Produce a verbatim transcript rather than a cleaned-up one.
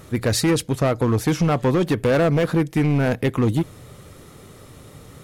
δικασίες που θα ακολουθήσουν από εδώ και πέρα μέχρι την εκλογή